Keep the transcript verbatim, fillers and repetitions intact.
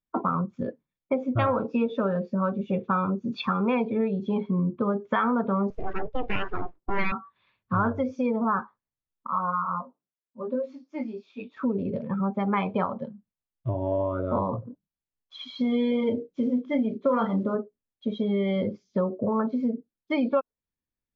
房子，但是当我接手的时候，就是房子墙面就是已经很多脏的东西，地板很脏，然后这些的话啊、呃，我都是自己去处理的，然后再卖掉的。哦，然后其实就是自己做了很多，就是手工，就是自己做